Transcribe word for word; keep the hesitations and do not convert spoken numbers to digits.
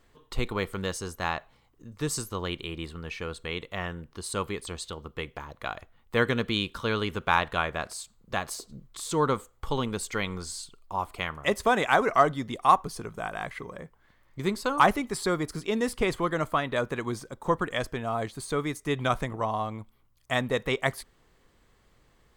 takeaway from this is that this is the late eighties when the show's made, and the Soviets are still the big bad guy. They're going to be clearly the bad guy that's that's sort of pulling the strings off camera. It's funny. I would argue the opposite of that, actually. You think so? I think the Soviets, because in this case, we're going to find out that it was a corporate espionage. The Soviets did nothing wrong, and that they ex-